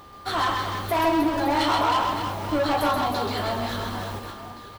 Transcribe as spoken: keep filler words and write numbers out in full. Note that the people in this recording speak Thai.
ค่ะแจ้งดูได้ค่ะว่าครูคะจองมากี่ครั้งไหมคะ